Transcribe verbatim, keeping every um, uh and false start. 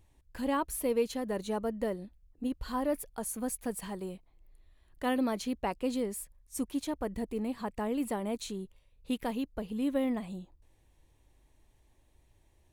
खराब सेवेच्या दर्जाबद्दल मी फारच अस्वस्थ झालेय, कारण माझी पॅकेजेस चुकीच्या पद्धतीने हाताळली जाण्याची ही काही पहिली वेळ नाही.